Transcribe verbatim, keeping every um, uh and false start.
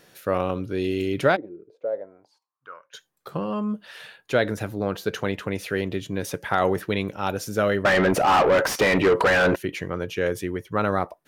from the Dragons, dragons dot com. Dragons have launched the twenty twenty-three Indigenous Apparel with winning artist Zoe Raymond's artwork Stand Your Ground, featuring on the jersey with runner-up